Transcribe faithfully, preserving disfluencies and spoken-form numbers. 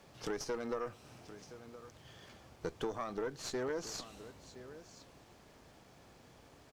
three cylinder, three cylinder, the two hundred series.